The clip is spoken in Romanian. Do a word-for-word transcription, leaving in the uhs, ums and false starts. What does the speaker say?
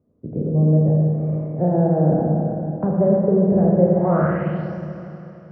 Vom vedea. Avem într-adevăr